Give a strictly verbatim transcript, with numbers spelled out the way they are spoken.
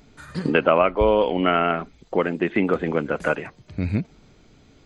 De tabaco, unas cuarenta y cinco o cincuenta hectáreas. Uh-huh.